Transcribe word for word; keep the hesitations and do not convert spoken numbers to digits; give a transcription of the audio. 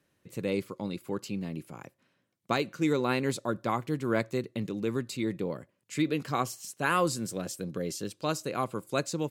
today for only fourteen ninety-five. Bite Clear aligners are doctor-directed and delivered to your door. Treatment costs thousands less than braces, plus they offer flexible